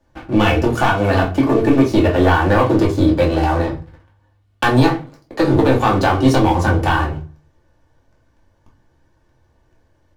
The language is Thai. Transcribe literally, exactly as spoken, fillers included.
ใหม่ทุกครั้งนะครับที่คุณขึ้นไปขี่จักรยานไม่ว่าคุณจะขี่เป็นแล้วเนี่ยอันเนี้ยก็ถือว่าเป็นความจำที่สมองสั่งการ